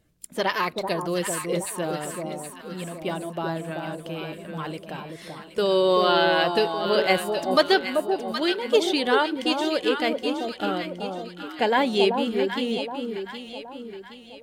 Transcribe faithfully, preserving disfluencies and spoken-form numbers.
जरा एक्ट कर दो इस इस यू नो पियानो बार के मालिक का। तो uh, तो वो ऐसा मतलब वही ना कि श्री राम की जो एक आई थिंक कला ये भी है कि